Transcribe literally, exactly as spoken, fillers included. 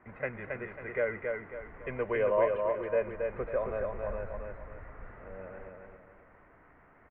intended for this to go in the wheel arch, we then put it on a